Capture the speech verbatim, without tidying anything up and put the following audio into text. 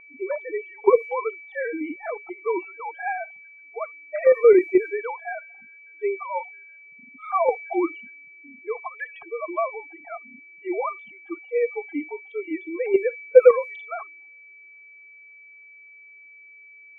Even if you were voluntarily helping those who don't have, whatever it is they don't have, think of how good your connection to Allah will become. He wants you to care for people, so He's laid a feather on Islam.